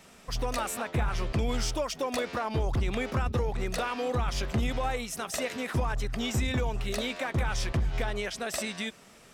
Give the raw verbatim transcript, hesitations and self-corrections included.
Что нас накажут, ну и что, что мы промокнем, мы продрогнем до мурашек. Не боись, на всех не хватит ни зеленки, ни какашек. Конечно, сидит